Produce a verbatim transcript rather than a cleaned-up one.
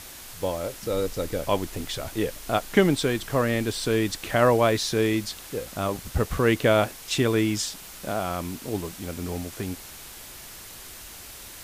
buy it, so that's okay. I would think so. Yeah. Uh, cumin seeds, coriander seeds, caraway seeds, yeah. uh, paprika, chilies, um, all the you know the normal thing.